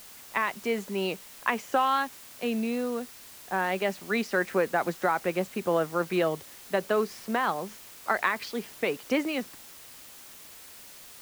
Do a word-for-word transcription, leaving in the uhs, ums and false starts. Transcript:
at Disney, I saw a new, uh, I guess, research that was dropped. I guess people have revealed that those smells are actually fake. Disney is